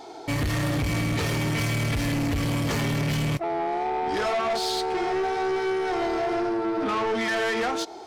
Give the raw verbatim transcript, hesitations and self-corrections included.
Your skin, oh yeah, your skin.